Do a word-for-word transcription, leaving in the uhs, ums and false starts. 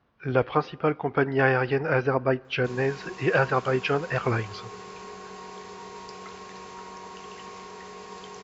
La principale compagnie aérienne azerbaïdjanaise est Azerbaijan Airlines.